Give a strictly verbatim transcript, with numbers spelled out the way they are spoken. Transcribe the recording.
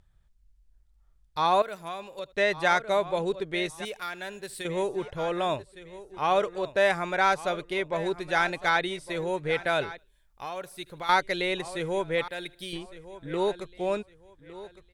आओर हम ओतय जा कऽ बहुत बेसी आनन्द सेहो उठओलहुँ आओर ओतय हमरासभके बहुत जानकारी सेहो भेटल आओर सिखबाक लेल सेहो भेटल कि लोक कोन